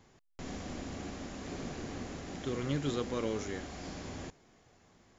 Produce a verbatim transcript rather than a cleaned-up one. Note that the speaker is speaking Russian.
турнир запорожье